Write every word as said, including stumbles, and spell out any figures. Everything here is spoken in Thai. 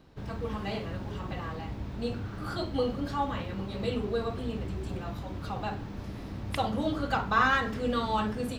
ถ้ากูทำได้อย่างนั้นกูทำไปนานแล้วนี่คือมึงเพิ่งเข้าใหม่อะมึงยังไม่รู้เว้ยว่าพี่ลินจริงๆแล้วเขาเขาแบบสองทุ่มคือกลับบ้านคือนอนคือ